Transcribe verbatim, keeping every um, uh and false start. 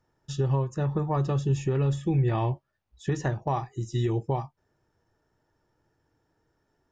时候在绘画教室学了素描、水彩画以及油画。